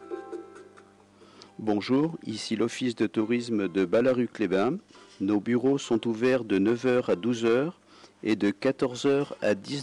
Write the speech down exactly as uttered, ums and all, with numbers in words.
Bonjour, ici l'Office de tourisme de Ballaruc-les-Bains. Nos bureaux sont ouverts de neuf heures à douze heures et de quatorze heures à dix-neuf heures.